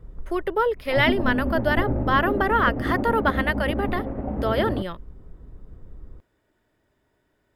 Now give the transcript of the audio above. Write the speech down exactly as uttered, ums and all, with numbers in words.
Football ଖେଳାଳିମାନଙ୍କ ଦ୍ୱାରା ବାରମ୍ବାର ଆଘାତର ବାହାନା କରିବାଟା ଦୟନୀୟ।